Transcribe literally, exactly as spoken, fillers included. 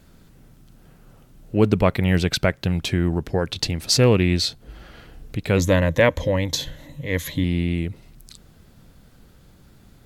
would the Buccaneers expect him to report to team facilities? Because then at that point, if he